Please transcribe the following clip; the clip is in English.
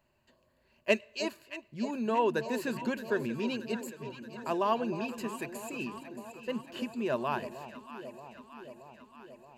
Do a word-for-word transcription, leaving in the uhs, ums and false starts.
And if you know that this is good for me, meaning it's allowing me to succeed, then keep me alive.